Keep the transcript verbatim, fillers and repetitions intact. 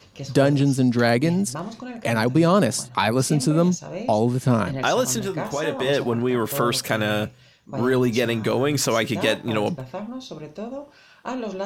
Dungeons and Dragons, and I'll be honest, I listen to them all the time. I listened to them quite a bit when we were first kind of really getting going, so I could get, you know,